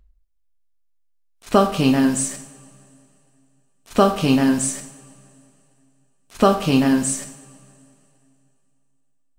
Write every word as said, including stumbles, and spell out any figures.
Volcanoes. Volcanoes. Volcanoes.